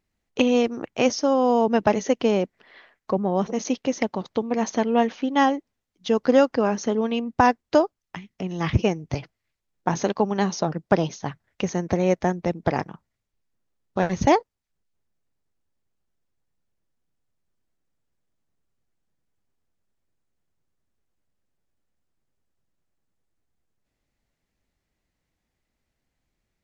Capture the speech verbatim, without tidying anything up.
Em, eso me parece que, como vos decís que se acostumbra a hacerlo al final, yo creo que va a ser un impacto en la gente. Va a ser como una sorpresa que se entregue tan temprano. ¿Puede ser?